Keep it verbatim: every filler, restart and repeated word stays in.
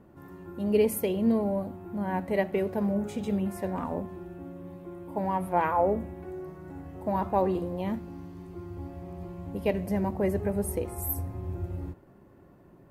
Ingressei no, na terapeuta multidimensional com a Val, com a Paulinha, e quero dizer uma coisa pra vocês.